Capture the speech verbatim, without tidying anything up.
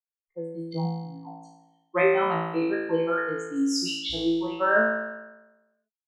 because they don't melt. Right now, my favorite flavor is the sweet chili flavor.